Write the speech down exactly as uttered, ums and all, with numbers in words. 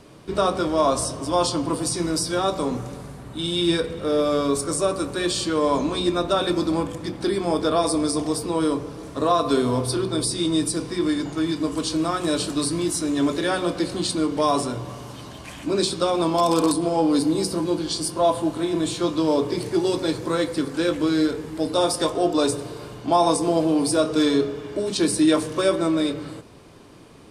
Вітати вас з вашим професійним святом і е, сказати те, що ми і надалі будемо підтримувати разом із обласною радою абсолютно всі ініціативи, відповідно, починання щодо зміцнення матеріально-технічної бази. Ми нещодавно мали розмову з міністром внутрішніх справ України щодо тих пілотних проєктів, де би Полтавська область мала змогу взяти участь, і я впевнений,